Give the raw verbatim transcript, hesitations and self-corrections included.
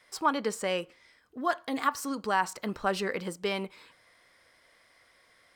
Just wanted to say what an absolute blast and pleasure it has been